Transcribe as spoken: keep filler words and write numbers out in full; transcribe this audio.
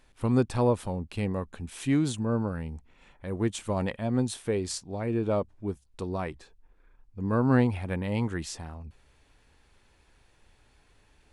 From the telephone came a confused murmuring, at which von Emmen's face lighted up with delight. The murmuring had an angry sound.